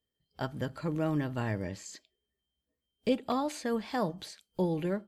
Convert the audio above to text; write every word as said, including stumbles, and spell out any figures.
of the coronavirus. It also helps older